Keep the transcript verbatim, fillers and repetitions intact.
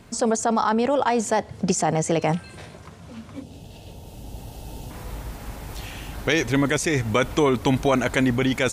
Bersama Amirul Aizat di sana, silakan. Baik, terima kasih. Betul tumpuan akan diberikan